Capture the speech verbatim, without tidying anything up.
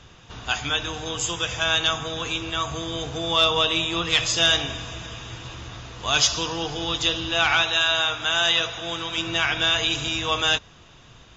أحمده سبحانه إنه هو ولي الإحسان، وأشكره جل على ما يكون من نعمائه وما